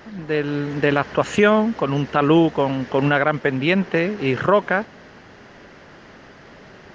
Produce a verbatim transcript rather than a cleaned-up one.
del, de la actuación, con un talud con, con una gran pendiente y rocas.